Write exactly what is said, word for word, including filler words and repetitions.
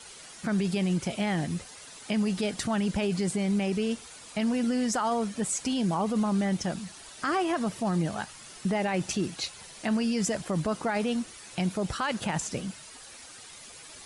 from beginning to end. And we get twenty pages in maybe, and we lose all of the steam, all the momentum. I have a formula that I teach, and we use it for book writing and for podcasting.